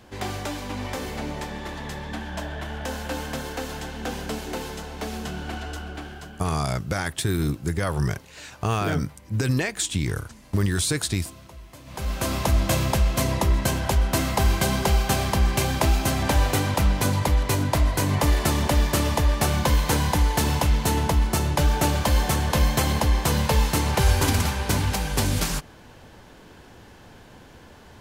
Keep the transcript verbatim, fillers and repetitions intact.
Uh, back to the government. Um, yeah. The next year, when you're sixty,